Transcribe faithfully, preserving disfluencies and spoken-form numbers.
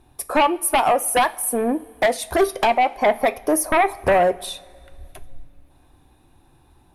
Kommt zwar aus Sachsen, er spricht aber perfektes Hochdeutsch.